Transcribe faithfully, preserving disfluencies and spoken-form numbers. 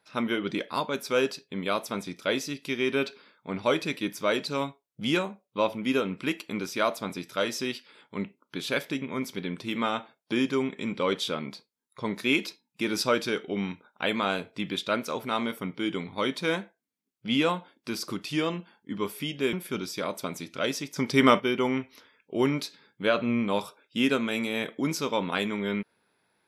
haben wir über die Arbeitswelt im Jahr zwanzig dreißig geredet und heute geht's weiter. Wir werfen wieder einen Blick in das Jahr zwanzig dreißig und beschäftigen uns mit dem Thema Bildung in Deutschland. Konkret geht es heute um einmal die Bestandsaufnahme von Bildung heute. Wir diskutieren über viele für das Jahr zwanzig dreißig zum Thema Bildung und werden noch jeder Menge unserer Meinungen